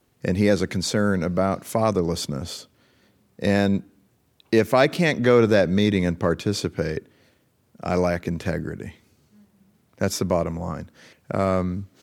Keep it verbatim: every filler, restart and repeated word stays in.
and he has a concern about fatherlessness. And if I can't go to that meeting and participate, I lack integrity. That's the bottom line. Um,